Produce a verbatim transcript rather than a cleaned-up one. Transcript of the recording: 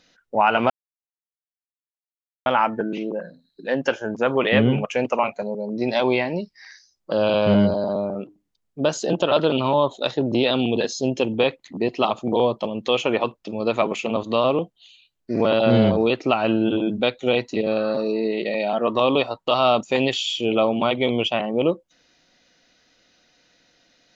وعلى ملعب ال- الانتر في الذهاب والاياب. امم. الماتشين طبعا كانوا جامدين قوي يعني. امم. آه بس انتر قدر ان هو في اخر دقيقه مد- سنتر باك بيطلع في جوه تمنتاشر يحط مدافع برشلونه في ظهره، و... امم. ويطلع الباك رايت ي... ي- يعرضها له يحطها فينش لو مهاجم مش هيعمله.